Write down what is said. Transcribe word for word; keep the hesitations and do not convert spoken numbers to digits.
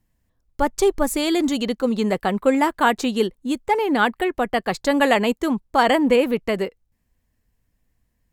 பச்சை பசேலென்று இருக்கும் இந்த கண்கொள்ளாக் காட்சியில் இத்தனை நாட்கள் பட்ட கஷ்டங்கள் அனைத்தும் பறந்தே விட்டது.